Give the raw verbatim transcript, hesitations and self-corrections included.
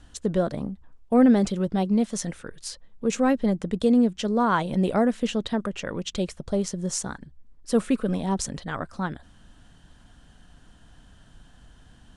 the building, ornamented with magnificent fruits, which ripen at the beginning of July in the artificial temperature which takes the place of the sun, so frequently absent in our climate.